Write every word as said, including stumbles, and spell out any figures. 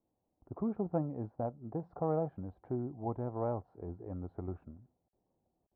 The crucial thing is that this correlation is true whatever else is in the solution.